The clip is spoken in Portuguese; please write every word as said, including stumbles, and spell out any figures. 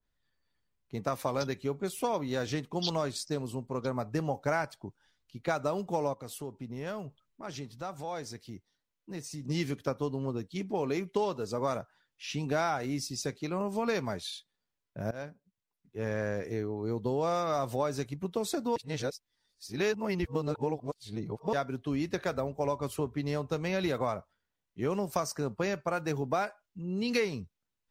Quem está falando aqui é o pessoal. E a gente, como nós temos um programa democrático, que cada um coloca a sua opinião, a gente dá voz aqui. Nesse nível que está todo mundo aqui, pô, eu leio todas. Agora, xingar isso, isso, aquilo, eu não vou ler, mas é, é, eu, eu dou a, a voz aqui pro torcedor. Se lê no eu abre o Twitter, cada um coloca a sua opinião também ali. Agora, eu não faço campanha para derrubar ninguém.